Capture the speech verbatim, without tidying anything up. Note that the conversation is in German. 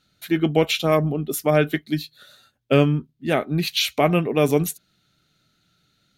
viel gebotcht haben und es war halt wirklich ähm, ja nicht spannend oder sonst